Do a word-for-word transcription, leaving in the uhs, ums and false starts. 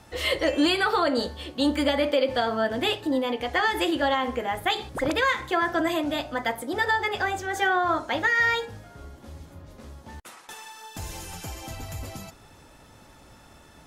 上の方にリンクが出てると思うので、気になる方はぜひご覧ください。それでは今日はこの辺で、また次の動画でお会いしましょう。バイバーイ。